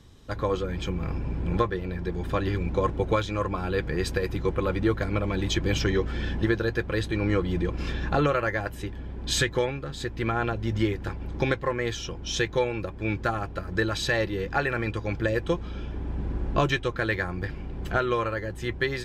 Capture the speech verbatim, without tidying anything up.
La cosa insomma non va bene, devo fargli un corpo quasi normale, estetico per la videocamera, ma lì ci penso io, li vedrete presto in un mio video. Allora ragazzi, seconda settimana di dieta, come promesso, seconda puntata della serie allenamento completo. Oggi tocca alle gambe. Allora ragazzi, i pesi